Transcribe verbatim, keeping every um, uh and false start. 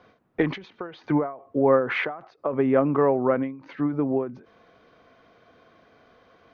Interspersed throughout were shots of a young girl running through the woods